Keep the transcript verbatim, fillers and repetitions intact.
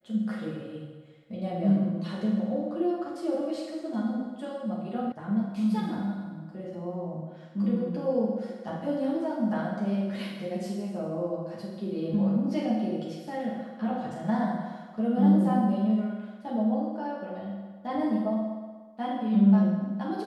좀 그래. 왜냐면 음. 다들 뭐 "어 그래요. 같이 여러 개 시켜서 나눠 먹죠." 막 이런 나만 튀잖아. 음. 그래서 그리고 음. 또 남편이 항상 나한테 그래 내가 집에서 가족끼리 뭐 음. 형제간끼리 이렇게 식사를 하러 가잖아. 그러면 항상 음. 메뉴를 "자 뭐 먹을까요?" 그러면 "나는 이거. 나는 비빔밥. 음. 나머지"